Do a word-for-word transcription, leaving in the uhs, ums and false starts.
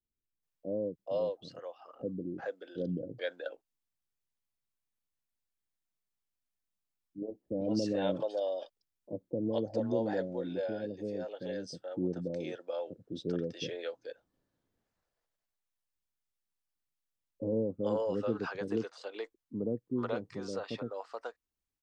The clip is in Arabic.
اه اه بصراحة بصراحة بحب بحب الحاجات دي أوي. الحاجات دي أوي. بص يا عم بص يا عم، أنا أنا أكتر نوع أكتر بحبه نوع ال- بحبه اللي فيها اللي فيها ألغاز، فاهم، ألغاز، فاهم، وتفكير بقى وتفكير بقى واستراتيجية وكده. واستراتيجية وكده. اه فاهم اه الحاجات فاهم اللي الحاجات اللي تخليك تخليك مركز عشان مركز لو عشان فاتك لو فاتك